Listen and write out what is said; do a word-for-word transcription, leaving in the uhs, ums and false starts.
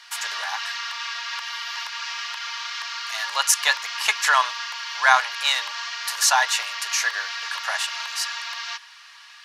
to the rack. And let's get the kick drum routed in to the sidechain to trigger the compression on the sound.